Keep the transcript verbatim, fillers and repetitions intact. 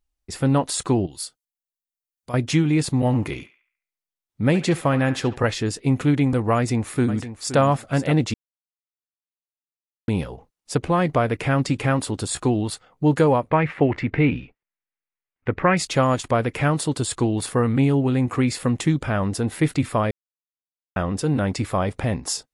is for not schools. By Julius Mwangi. Major financial pressures including the rising food, staff and energy meal supplied by the county council to schools will go up by forty p. The price charged by the council to schools for a meal will increase from two pounds fifty-five to two pounds ninety-five.